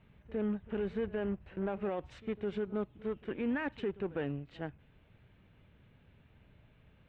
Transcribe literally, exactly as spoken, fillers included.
ten prezydent Nawrocki, to że no, to, to inaczej to będzie.